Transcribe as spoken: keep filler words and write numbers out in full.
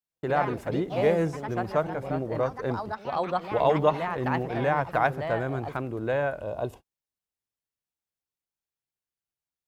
لاعب الفريق جاهز للمشاركه في مباراه امتى، واوضح واوضح انه اللاعب تعافى تماما الحمد لله. الف